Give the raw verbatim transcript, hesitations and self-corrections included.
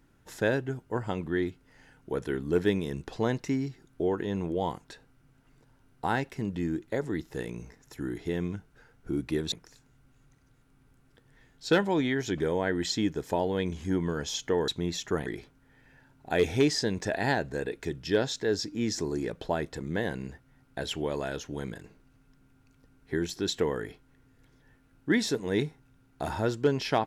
fed or hungry, whether living in plenty or in want. I can do everything through him who gives strength. Several years ago, I received the following humorous story that gives me strength. I hasten to add that it could just as easily apply to men as well as women. Here's the story. Recently, a husband shopped